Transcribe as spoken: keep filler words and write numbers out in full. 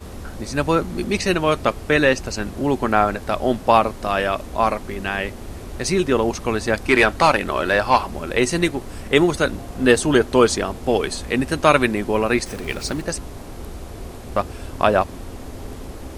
Niin siinä voi, miksei ne voi ottaa peleistä sen ulkonäön, että on partaa ja arpii näin, ja silti olla uskollisia kirjan tarinoille ja hahmoille. Ei se niinku, ei muista ne sulje toisiaan pois. Ei niiden tarvi niinku olla ristiriidassa. Mitäs ajaa